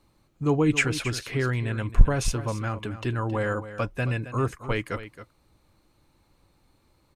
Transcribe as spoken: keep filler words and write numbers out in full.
The waitress was carrying an impressive amount of dinnerware, but then an earthquake occurred.